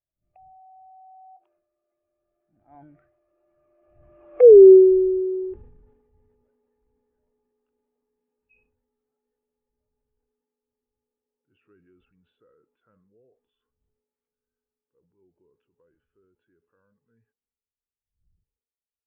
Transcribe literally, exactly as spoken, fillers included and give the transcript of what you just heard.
Um. This radio has been set at ten watts, but will go up to about thirty apparently.